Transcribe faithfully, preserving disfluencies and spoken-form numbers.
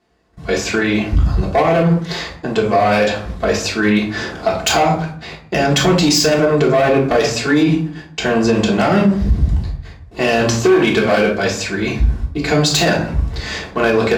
by three on the bottom, and divide by three up top. And twenty-seven divided by three turns into nine, and thirty divided by three becomes ten. When I look at